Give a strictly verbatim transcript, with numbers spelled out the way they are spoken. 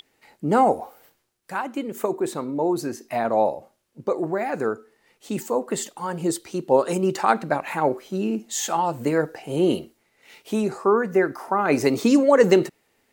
No, God didn't focus on Moses at all, but rather he focused on his people, and he talked about how he saw their pain. He heard their cries, and he wanted them to